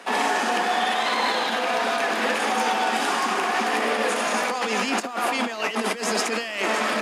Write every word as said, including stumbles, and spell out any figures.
Probably the top female in the business today.